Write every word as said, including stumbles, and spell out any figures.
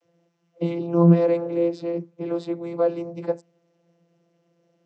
Il nome era inglese e lo seguiva l'indicazione.